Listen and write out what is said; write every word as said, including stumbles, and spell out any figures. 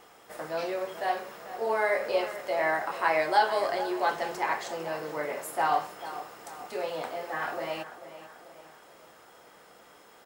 familiar with them, or if they're a higher level and you want them to actually know the word itself, doing it in that way.